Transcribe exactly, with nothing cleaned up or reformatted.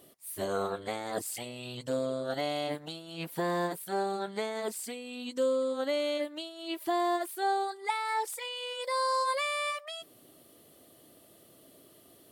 ソラシドレミファソラシドレミファソラシドレ